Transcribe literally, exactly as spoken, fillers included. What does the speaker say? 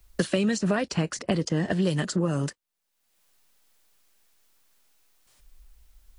the famous Vitext editor of Linux World.